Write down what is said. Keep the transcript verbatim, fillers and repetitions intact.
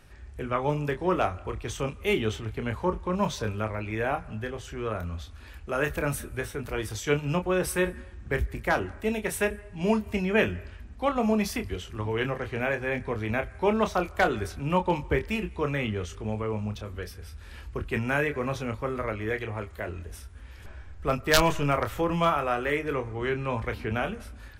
el vagón de cola, porque son ellos los que mejor conocen la realidad de los ciudadanos. La descentralización no puede ser vertical, tiene que ser multinivel, con los municipios. Los gobiernos regionales deben coordinar con los alcaldes, no competir con ellos, como vemos muchas veces, porque nadie conoce mejor la realidad que los alcaldes. Planteamos una reforma a la ley de los gobiernos regionales.